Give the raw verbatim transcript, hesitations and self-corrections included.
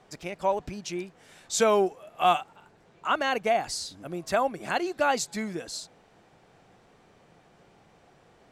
I can't call it P G. So uh, I'm out of gas. I mean, tell me, how do you guys do this?